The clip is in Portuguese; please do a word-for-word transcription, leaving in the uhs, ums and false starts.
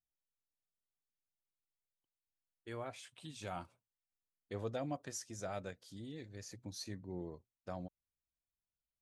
Eu acho que já. Eu vou dar uma pesquisada aqui, ver se consigo dar uma.